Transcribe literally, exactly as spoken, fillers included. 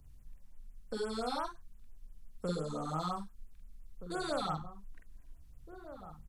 鹅鹅鹅鹅